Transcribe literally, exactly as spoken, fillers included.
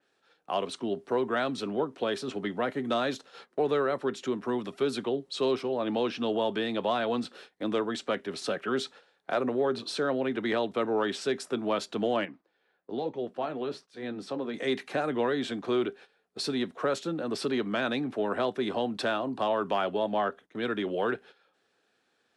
Out-of-school programs and workplaces will be recognized for their efforts to improve the physical, social, and emotional well-being of Iowans in their respective sectors at an awards ceremony to be held February sixth in West Des Moines. The local finalists in some of the eight categories include the City of Creston and the City of Manning for Healthy Hometown, powered by Wellmark Community Award.